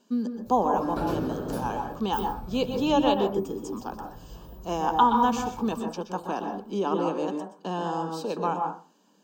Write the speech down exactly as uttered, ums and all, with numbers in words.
Mm. Bara vara med mig på det här. Kom igen. Ge, ge det lite tid som sagt. Eh, annars så kommer jag fortsätta själv i all evighet. Eh, så är det bara.